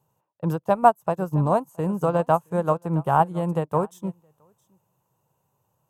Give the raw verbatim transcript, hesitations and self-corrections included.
Im September zweitausendneunzehn soll er dafür laut dem Guardian der deutschen